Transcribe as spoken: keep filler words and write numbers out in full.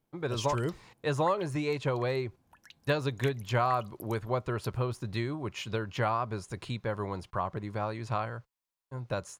But That's as long, true. As long as the H O A does a good job with what they're supposed to do, which their job is to keep everyone's property values higher, that's